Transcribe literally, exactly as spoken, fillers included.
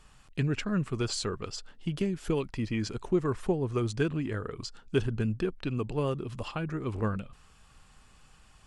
In return for this service, he gave Philoctetes a quiver full of those deadly arrows that had been dipped in the blood of the Hydra of Lerna.